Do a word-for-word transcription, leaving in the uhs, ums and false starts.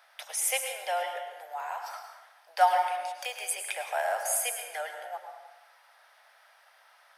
Notre séminole noir dans l'unité des éclaireurs séminole noir.